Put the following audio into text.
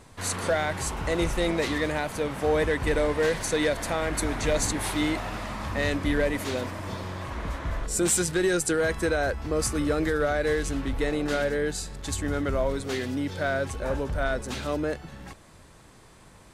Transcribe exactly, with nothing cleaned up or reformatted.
cracks, anything that you're going to have to avoid or get over, so you have time to adjust your feet and be ready for them. Since this video is directed at mostly younger riders and beginning riders, just remember to always wear your knee pads, elbow pads, and helmet.